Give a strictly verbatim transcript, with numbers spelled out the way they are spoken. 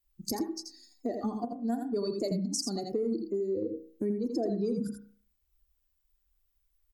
quatre. Euh, en un an, ils ont établi ce qu'on appelle euh, un État libre